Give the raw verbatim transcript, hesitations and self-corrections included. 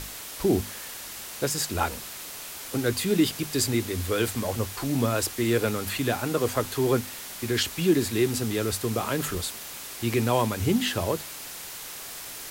Puh, das ist lang. Und natürlich gibt es neben den Wölfen auch noch Pumas, Bären und viele andere Faktoren, die das Spiel des Lebens im Yellowstone beeinflussen. Je genauer man hinschaut,